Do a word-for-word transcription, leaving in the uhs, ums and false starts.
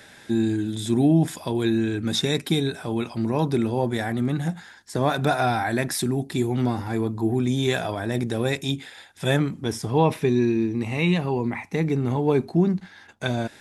الظروف او المشاكل او الامراض اللي هو بيعاني منها، سواء بقى علاج سلوكي هم هيوجهوه ليه او علاج دوائي. فاهم؟ بس هو في النهاية هو محتاج ان هو يكون